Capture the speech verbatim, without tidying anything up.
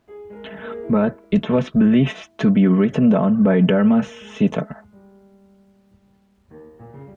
But it was believed to be written down by Dharmasita.